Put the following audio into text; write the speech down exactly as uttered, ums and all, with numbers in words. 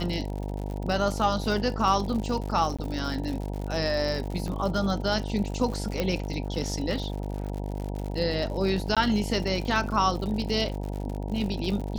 Hani ben asansörde kaldım, çok kaldım yani. Ee, bizim Adana'da çünkü çok sık elektrik kesilir. Ee, o yüzden lisedeyken kaldım. Bir de ne bileyim